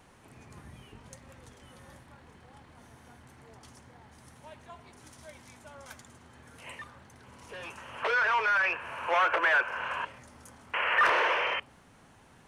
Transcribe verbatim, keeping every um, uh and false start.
Don't get too crazy, it's alright. Clear Hill nine, long command.